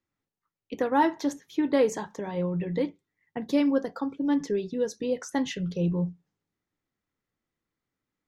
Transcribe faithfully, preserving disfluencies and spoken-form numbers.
It arrived just a few days after I ordered it, and came with a complimentary U S B extension cable.